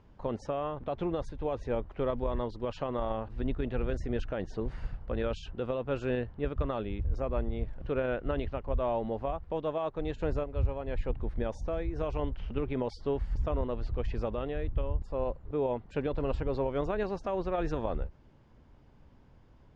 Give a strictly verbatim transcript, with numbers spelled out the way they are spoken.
końca. Ta trudna sytuacja, która była nam zgłaszana w wyniku interwencji mieszkańców, ponieważ deweloperzy nie wykonali zadań, które na nich nakładała umowa, powodowała konieczność zaangażowania środków miasta i Zarząd Dróg i Mostów stanął na wysokości zadania i to, co było przedmiotem naszego zobowiązania, zostało zrealizowane.